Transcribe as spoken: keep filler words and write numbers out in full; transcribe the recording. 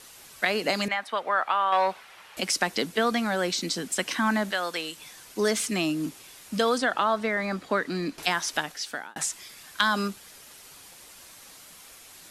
right? I mean, that's what we're all expected. Building relationships, accountability, listening, those are all very important aspects for us. Um,